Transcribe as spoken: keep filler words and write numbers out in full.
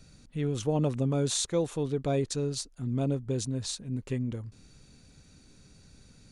He was one of the most skillful debaters and men of business in the kingdom.